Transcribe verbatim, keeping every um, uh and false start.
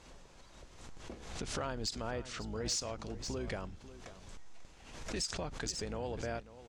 The frame is made from recycled blue gum. This clock has been all about